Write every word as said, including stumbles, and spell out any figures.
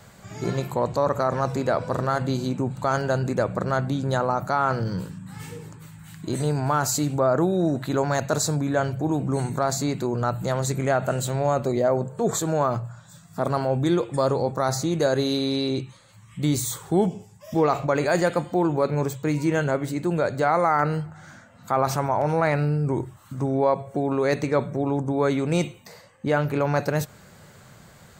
Ini kotor karena tidak pernah dihidupkan dan tidak pernah dinyalakan. Ini masih baru, kilometer sembilan puluh belum operasi tuh. Natnya masih kelihatan semua tuh ya, utuh semua. Karena mobil baru operasi dari dishub, bolak-balik aja ke pool buat ngurus perizinan. Habis itu nggak jalan, kalah sama online. dua puluh eh tiga puluh dua unit yang kilometernya